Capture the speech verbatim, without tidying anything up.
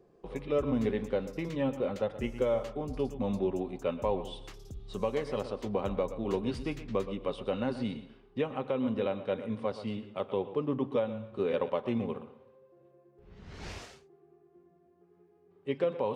Fiedler mengirimkan timnya ke Antartika untuk memburu ikan paus sebagai salah satu bahan baku logistik bagi pasukan Nazi yang akan menjalankan invasi atau pendudukan ke Eropa Timur. Ikan paus